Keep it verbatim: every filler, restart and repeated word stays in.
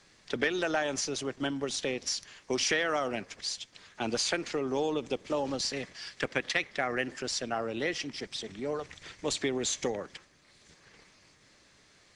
to build alliances with member states who share our interest, and the central role of diplomacy to protect our interests and our relationships in Europe must be restored.